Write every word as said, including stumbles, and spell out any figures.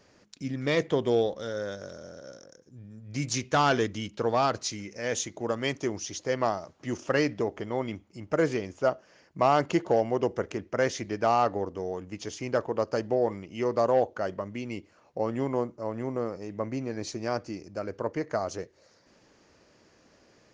il metodo eh, digitale di trovarci è sicuramente un sistema più freddo che non in, in presenza, ma anche comodo, perché il preside da Agordo, il vice sindaco da Taibon, io da Rocca, i bambini, ognuno, ognuno i bambini e gli insegnanti dalle proprie case,